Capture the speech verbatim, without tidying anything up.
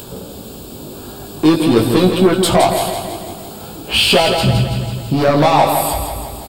If you think you're tough, shut your mouth.